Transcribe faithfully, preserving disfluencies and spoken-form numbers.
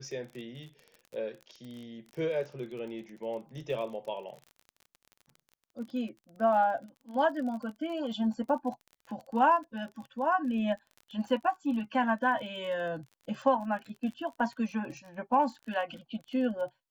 c'est un pays euh, qui peut être le grenier du monde, littéralement parlant. Ok, bah moi de mon côté, je ne sais pas pour, pourquoi euh, pour toi, mais je ne sais pas si le Canada est, euh, est fort en agriculture parce que je, je, je pense que l'agriculture